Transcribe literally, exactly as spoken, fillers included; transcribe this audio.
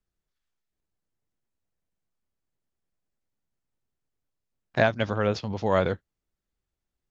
Hey, I've never heard of this one before either.